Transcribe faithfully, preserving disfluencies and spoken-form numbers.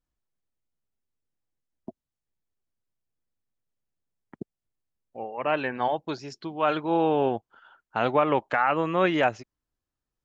Órale, no, pues sí estuvo algo, algo alocado, ¿no? Y así.